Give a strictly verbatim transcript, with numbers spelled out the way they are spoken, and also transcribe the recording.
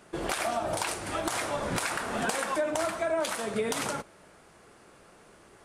Termat करायचं गेली